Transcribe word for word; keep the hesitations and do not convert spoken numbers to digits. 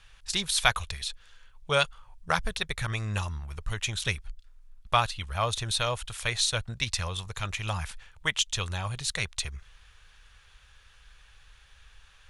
Steve's faculties were rapidly becoming numb with approaching sleep, but he roused himself to face certain details of the country life, which till now had escaped him.